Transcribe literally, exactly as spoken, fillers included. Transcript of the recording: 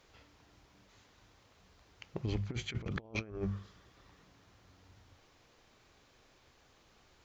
запусти продолжение